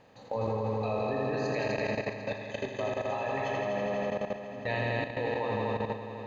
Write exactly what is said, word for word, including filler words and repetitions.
followed a business campaign issued by Irish lawyer Danny O'Connor.